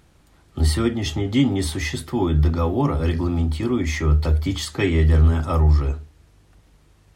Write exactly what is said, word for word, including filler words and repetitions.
На сегодняшний день не существует договора, регламентирующего тактическое ядерное оружие.